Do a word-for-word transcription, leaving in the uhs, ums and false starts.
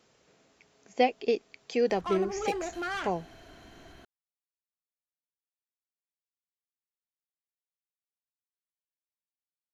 Z eight Q W six four